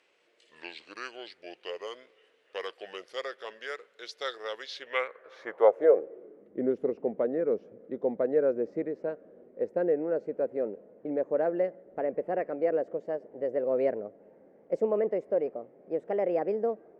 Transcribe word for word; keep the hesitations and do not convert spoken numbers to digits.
los griegos votarán para comenzar a cambiar esta gravísima situación. Y nuestros compañeros y compañeras de Syriza están en una situación inmejorable para empezar a cambiar las cosas desde el Gobierno. Es un momento histórico y Euskal Herria Bildu